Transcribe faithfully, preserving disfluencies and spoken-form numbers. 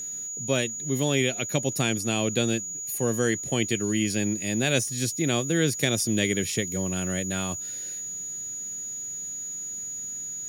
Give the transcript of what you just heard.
but we've only a couple times now done it for a very pointed reason, and that is just, you know, there is kind of some negative shit going on right now.